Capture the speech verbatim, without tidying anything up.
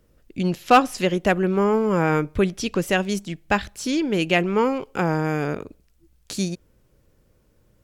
une force véritablement euh, politique au service du parti, mais également euh, qui